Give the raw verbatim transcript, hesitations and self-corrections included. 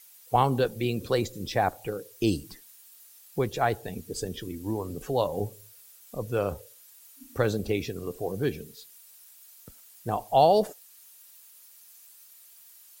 wound up being placed in chapter eight, which I think essentially ruined the flow of the presentation of the four visions. Now, all